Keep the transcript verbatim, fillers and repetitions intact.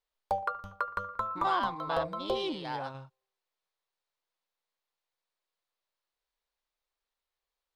Mamma mia!